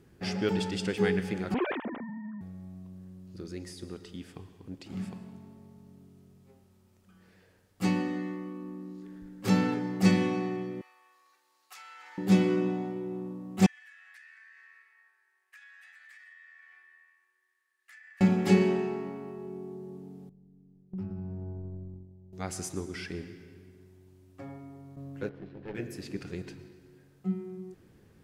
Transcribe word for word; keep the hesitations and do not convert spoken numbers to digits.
Spür dich dich durch meine Finger. So sinkst du nur tiefer und tiefer. Was ist nur geschehen? Plötzlich hat der Wind sich gedreht.